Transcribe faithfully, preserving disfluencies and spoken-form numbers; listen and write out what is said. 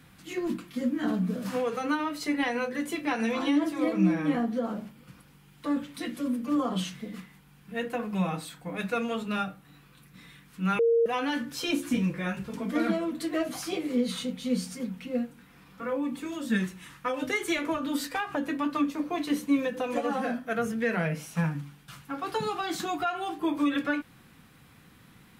Юбки надо. Вот, она вообще, реально для тебя, она миниатюрная. Она для меня, да. Так что это в глажку. Это в глажку. Это можно... На... Она чистенькая. Только да про... у тебя все вещи чистенькие. Проутюжить. А вот эти я кладу в шкаф, а ты потом что хочешь с ними там да. разбирайся. А потом на большую коробку или пакет.